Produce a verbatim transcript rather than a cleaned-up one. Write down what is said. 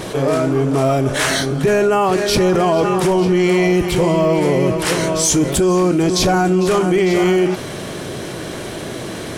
من دلا چرا گمی تو ستون چندمی